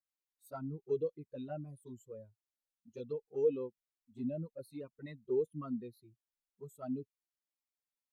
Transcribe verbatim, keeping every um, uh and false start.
ਸਾਨੂੰ ਉਦੋਂ ਇਕੱਲਾ ਮਹਿਸੂਸ ਹੋਇਆ ਜਦੋਂ ਉਹ ਲੋਕ ਜਿਨ੍ਹਾਂ ਨੂੰ ਅਸੀਂ ਆਪਣੇ ਦੋਸਤ ਮੰਨਦੇ ਸੀ, ਉਹ ਸਾਨੂੰ